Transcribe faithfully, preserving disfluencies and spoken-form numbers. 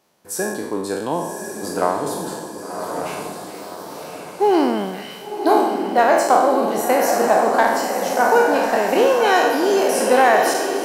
Оценки хоть зерно здравого смысла. Хм. Ну, давайте попробуем представить себе такую картину. Проходит некоторое время и собираются